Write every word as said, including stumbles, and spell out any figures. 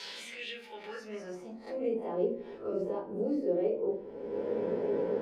Ce que je propose, mais aussi tous les tarifs, comme ça vous serez au